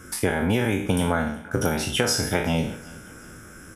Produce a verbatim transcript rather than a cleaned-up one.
сфера мира и понимания, которая сейчас сохраняет